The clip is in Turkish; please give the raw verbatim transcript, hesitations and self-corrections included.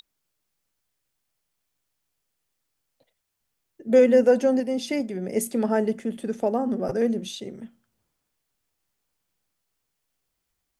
Böyle racon dediğin şey gibi mi? Eski mahalle kültürü falan mı var? Öyle bir şey mi?